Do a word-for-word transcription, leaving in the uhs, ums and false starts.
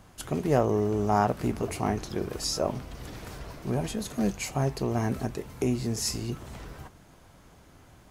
There's gonna be a lot of people trying to do this, so we are just gonna try to land at the agency